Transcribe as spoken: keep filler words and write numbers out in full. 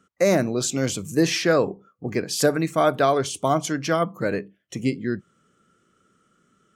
And listeners of this show will get a seventy-five dollars sponsored job credit to get your